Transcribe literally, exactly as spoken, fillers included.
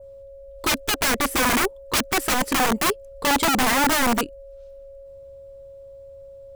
కొత్త పాఠశాలలు, కొత్త సంవత్సరం అంటే కొంచెం భయంగా ఉంది.